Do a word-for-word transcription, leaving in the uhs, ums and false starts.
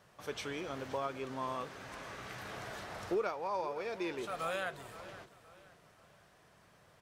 For three on the Bargill Mall. Who that? Wow, where you dealing?